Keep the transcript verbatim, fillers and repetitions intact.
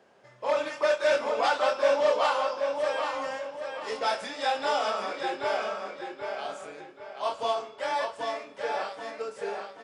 ó ní Pétérù wá lọ́dọ̀ owó wá ìgbà tí yẹn náà yẹn náà ọ̀fọ̀ nkẹ́ ọ̀fọ̀ nkẹ́ àfi ló ṣe